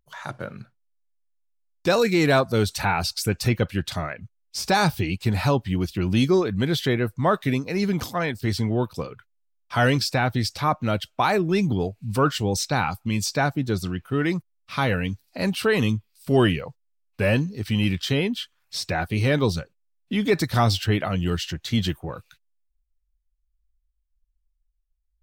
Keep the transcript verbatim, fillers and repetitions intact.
happen. Delegate out those tasks that take up your time. Staffy can help you with your legal, administrative, marketing, and even client-facing workload. Hiring Staffy's top-notch bilingual virtual staff means Staffy does the recruiting, hiring, and training for you. Then, if you need a change, Staffy handles it. You get to concentrate on your strategic work.